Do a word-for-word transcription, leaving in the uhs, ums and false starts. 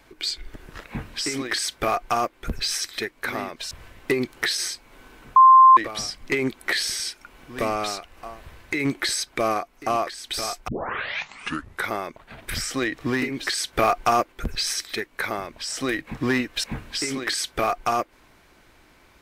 Oops. Ink spot up stick comps. Inks. Leaps. Inks. Leaps. Ink spot up stick comp. Sleep. Ink spot up stick comp. Sleep. Leaps. Ink spot up.